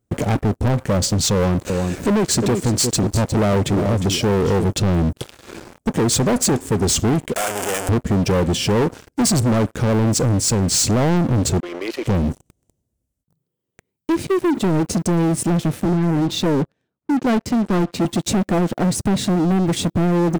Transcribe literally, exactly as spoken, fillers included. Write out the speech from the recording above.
like Apple Podcasts and so on, it makes a difference to the popularity of the show over time. Okay, so that's it for this week. I hope you enjoyed the show. This is Mike Collins and saying slán until we meet again. If you've enjoyed today's Letter from Ireland show, we'd like to invite you to check out our special membership area, the